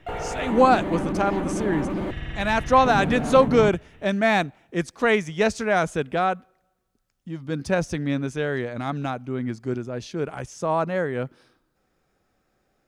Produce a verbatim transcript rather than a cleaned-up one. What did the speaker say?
Say What was the title of the series. And after all that, I did so good. And man, it's crazy. Yesterday I said, God, you've been testing me in this area, and I'm not doing as good as I should. I saw an area